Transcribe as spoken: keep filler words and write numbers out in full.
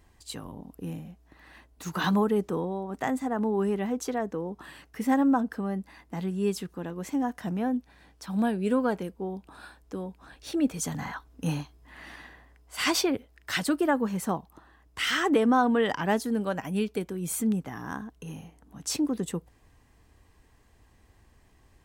예. 누가 뭐래도 딴 사람은 오해를 할지라도 그 사람만큼은 나를 이해해 줄 거라고 생각하면 정말 위로가 되고 또 힘이 되잖아요. 예. 사실 가족이라고 해서 다 내 마음을 알아주는 건 아닐 때도 있습니다. 예. 뭐 친구도 좋고